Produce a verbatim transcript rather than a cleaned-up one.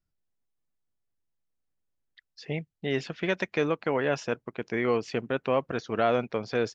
Sí, y eso fíjate que es lo que voy a hacer, porque te digo, siempre todo apresurado, entonces